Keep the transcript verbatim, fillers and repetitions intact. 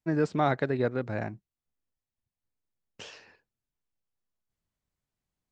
دي اسمعها كده، جربها يعني.